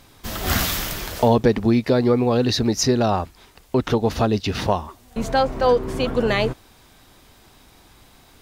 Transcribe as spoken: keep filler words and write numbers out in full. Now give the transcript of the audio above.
O Bedwiga nyo mo ngale sumitsela o tlhokofale jefa. You still still say good night.